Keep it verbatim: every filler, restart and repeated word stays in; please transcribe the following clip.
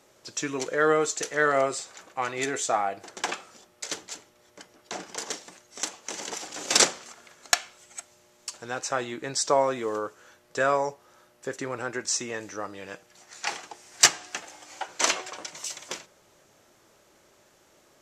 the two little arrows to arrows on either side. And that's how you install your Dell fifty-one hundred C N drum unit.